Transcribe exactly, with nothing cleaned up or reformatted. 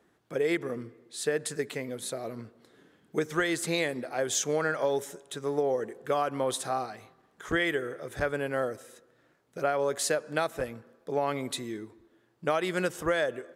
But Abram said to the king of Sodom, with raised hand I have sworn an oath to the Lord, God Most High, creator of heaven and earth, that I will accept nothing belonging to you, not even a thread